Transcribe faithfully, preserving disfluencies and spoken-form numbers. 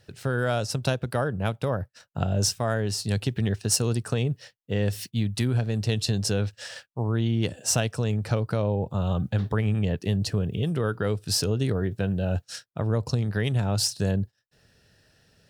for uh, some type of garden outdoor. Uh, as far as, you know, keeping your facility clean, if you do have intentions of recycling cocoa um, and bringing it into an indoor grow facility or even uh, a real clean greenhouse, then